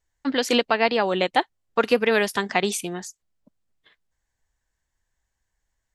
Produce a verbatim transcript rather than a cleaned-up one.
ejemplo, sí le pagaría boleta, porque primero están carísimas.